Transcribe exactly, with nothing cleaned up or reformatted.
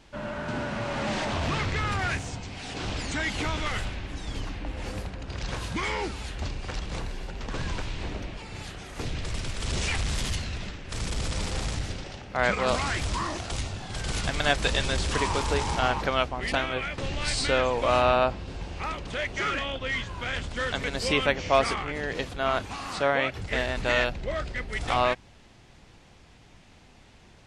Locust! Take cover! Move! Alright, well, I'm gonna have to end this pretty quickly. I'm coming up on time, so uh, I'm gonna see if I can pause it here. If not, sorry, and uh, I'll